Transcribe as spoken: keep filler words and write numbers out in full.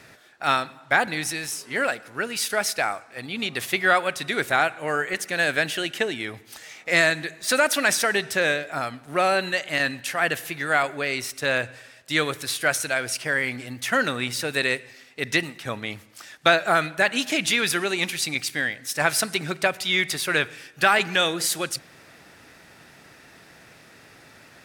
Um, bad news is you're like really stressed out and you need to figure out what to do with that or it's going to eventually kill you. And so that's when I started to um, run and try to figure out ways to deal with the stress that I was carrying internally so that it, it didn't kill me. But um, that E K G was a really interesting experience, to have something hooked up to you to sort of diagnose what's